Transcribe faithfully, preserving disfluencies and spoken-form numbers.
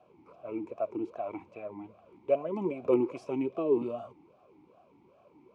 lalu kita terus ke arah Jerman. Dan memang di Balukistan itu ya